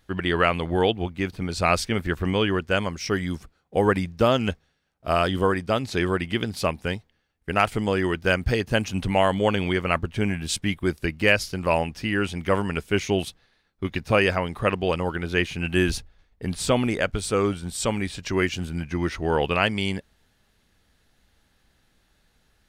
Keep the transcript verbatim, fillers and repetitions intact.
Everybody around the world will give to Misaskim. If you're familiar with them, I'm sure you've already done uh, you've already done so. You've already given something. If you're not familiar with them, pay attention. Tomorrow morning we have an opportunity to speak with the guests and volunteers and government officials who could tell you how incredible an organization it is in so many episodes and so many situations in the Jewish world. And I mean